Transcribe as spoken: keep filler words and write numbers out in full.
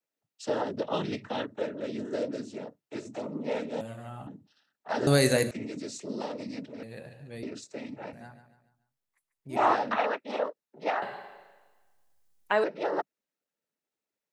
So the only carpet where you live is your is the main. Otherwise, I think you're just loving it where, where you're staying right now. Yeah, I would. Yeah, I would.